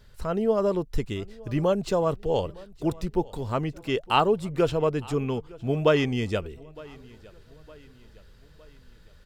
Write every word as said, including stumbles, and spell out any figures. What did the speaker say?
স্থানীয় আদালত থেকে রিমান্ড চাওয়ার পর কর্তৃপক্ষ হামিদকে আরও জিজ্ঞাসাবাদের জন্য মুম্বাইয়ে নিয়ে যাবে।